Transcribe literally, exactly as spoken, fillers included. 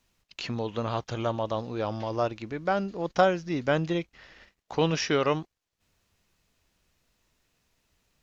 Kim olduğunu hatırlamadan uyanmalar gibi. Ben o tarz değil. Ben direkt konuşuyorum.